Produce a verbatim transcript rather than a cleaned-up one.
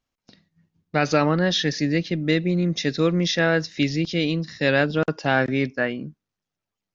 و زمانش رسیده که ببینیم چطور میشود فیزیک این خرد را تغییر دهیم.